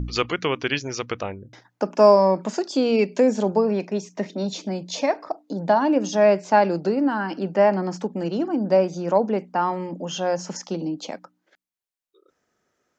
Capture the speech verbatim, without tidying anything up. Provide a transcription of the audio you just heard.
запитувати різні запитання. Тобто, по суті, ти зробив якийсь технічний чек, і далі вже ця людина йде на наступний рівень, де їй роблять там уже софтскільний чек.